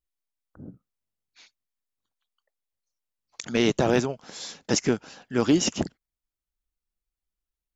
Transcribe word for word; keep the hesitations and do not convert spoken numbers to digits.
Mais tu as raison, parce que le risque,